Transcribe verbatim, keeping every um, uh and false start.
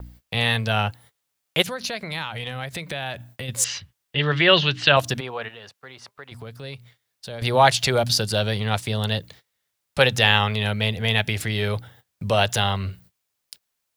And uh, it's worth checking out. You know, I think that it's it reveals itself to be what it is pretty pretty quickly. So if you watch two episodes of it, you're not feeling it, put it down. You know, it may, it may not be for you. But um,